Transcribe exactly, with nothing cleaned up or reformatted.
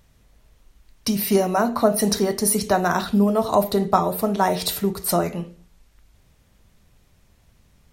Die Firma konzentrierte sich danach nur noch auf den Bau von Leichtflugzeugen.